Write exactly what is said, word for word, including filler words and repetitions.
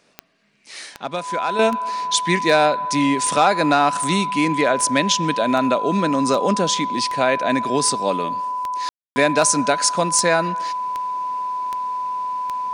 Aber für alle spielt ja die Frage nach, wie gehen wir als Menschen miteinander um in unserer Unterschiedlichkeit, eine große Rolle. Während das in DAX-Konzernen